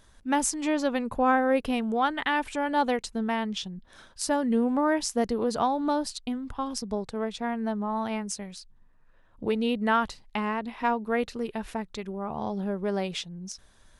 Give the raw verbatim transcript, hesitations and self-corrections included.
Messengers of inquiry came one after another to the mansion, so numerous that it was almost impossible to return them all answers. We need not add how greatly affected were all her relations.